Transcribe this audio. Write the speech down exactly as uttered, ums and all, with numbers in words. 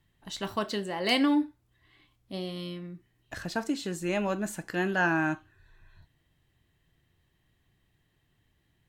ההשלכות של זה עלינו. חשבתי שזה יהיה מאוד מסקרן ל...